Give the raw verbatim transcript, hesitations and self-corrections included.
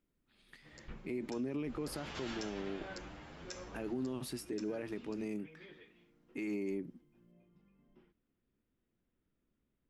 Eh, ponerle cosas como algunos este, lugares le ponen eh,